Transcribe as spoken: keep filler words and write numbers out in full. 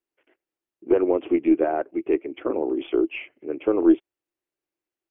Then once we do that, we take internal research, and internal research